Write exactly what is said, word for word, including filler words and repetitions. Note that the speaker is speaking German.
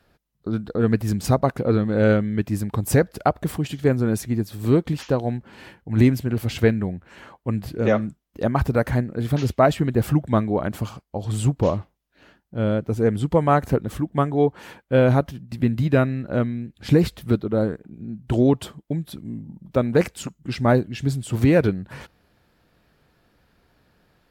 oder mit diesem Sub, also äh, mit diesem Konzept abgefrühstückt werden, sondern es geht jetzt wirklich darum, um Lebensmittelverschwendung. Und ähm, ja. er machte da kein, also ich fand das Beispiel mit der Flugmango einfach auch super. Äh, dass er im Supermarkt halt eine Flugmango äh, hat, die, wenn die dann ähm, schlecht wird oder droht, um dann weggeschmissen zu werden,